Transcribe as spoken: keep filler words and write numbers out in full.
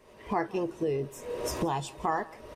Park includes Splash Park,